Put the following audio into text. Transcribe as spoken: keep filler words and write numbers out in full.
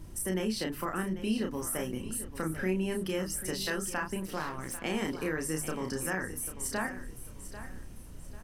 Destination for unbeatable savings, from premium gifts to show-stopping flowers and irresistible desserts. Start